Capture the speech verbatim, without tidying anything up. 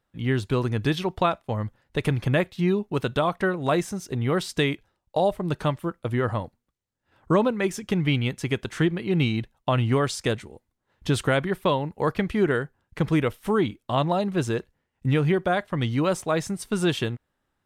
years building a digital platform that can connect you with a doctor licensed in your state, all from the comfort of your home. Roman makes it convenient to get the treatment you need on your schedule. Just grab your phone or computer, complete a free online visit, and you'll hear back from a U S licensed physician